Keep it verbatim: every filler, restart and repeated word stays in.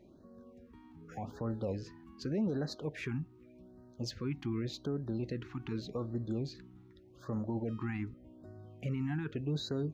uh, folders. So then the last option is for you to restore deleted photos or videos from Google Drive, and in order to do so,